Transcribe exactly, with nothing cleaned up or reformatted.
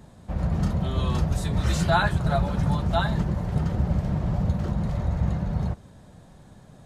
do, do segundo estágio, travão de montanha.